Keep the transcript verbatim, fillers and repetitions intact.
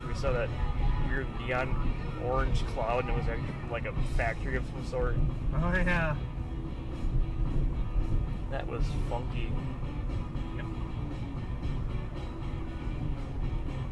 We saw that weird neon orange cloud, and it was actually like a factory of some sort. Oh yeah. That was funky.